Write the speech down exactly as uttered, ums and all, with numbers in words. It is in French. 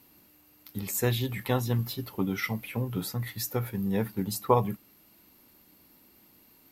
Il s'agit du quinzième titre de champion de Saint-Christophe-et-Niévès de l'histoire du club.